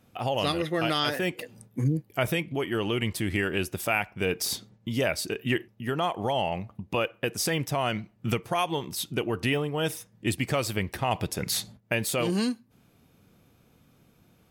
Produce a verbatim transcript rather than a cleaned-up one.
hold on. As long as we're I, not. I think, mm-hmm. I think what you're alluding to here is the fact that, yes, you're, you're not wrong, but at the same time, the problems that we're dealing with is because of incompetence. And so, mm-hmm.